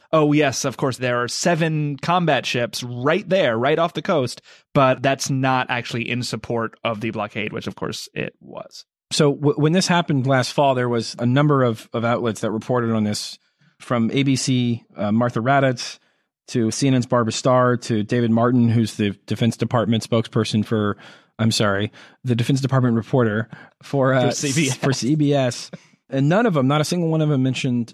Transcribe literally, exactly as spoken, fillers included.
Oh, yes, of course, there are seven combat ships right there, right off the coast, but that's not actually in support of the blockade, which, of course, it was. So w- when this happened last fall, there was a number of, of outlets that reported on this, from A B C, uh, Martha Raddatz, to C N N's Barbara Starr, to David Martin, who's the Defense Department spokesperson for, I'm sorry, the Defense Department reporter for, uh, for C B S. For C B S. And none of them, not a single one of them mentioned